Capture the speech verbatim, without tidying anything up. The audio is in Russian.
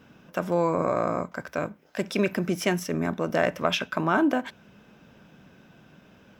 того, как-то, какими компетенциями обладает ваша команда.